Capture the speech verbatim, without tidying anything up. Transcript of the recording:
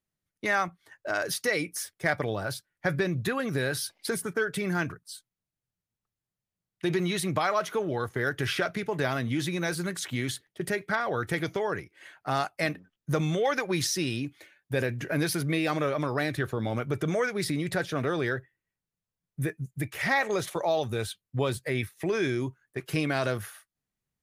Yeah, uh, states, capital S, have been doing this since the thirteen hundreds. They've been using biological warfare to shut people down and using it as an excuse to take power, take authority. Uh, and the more that we see that, a, and this is me, I'm gonna I'm gonna rant here for a moment, but the more that we see, and you touched on it earlier, the, the catalyst for all of this was a flu that came out of